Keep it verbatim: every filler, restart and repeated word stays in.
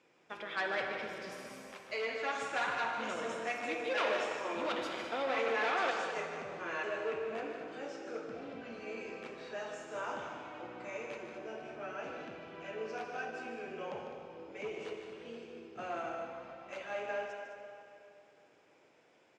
After highlight because it just... E infatti sta a questo you know what you understand. Oh my gosh. Je vais même presque oublier de faire ça. Ok, on va try. Elle nous a pas dit le nom, mais j'ai pris euh, un highlight.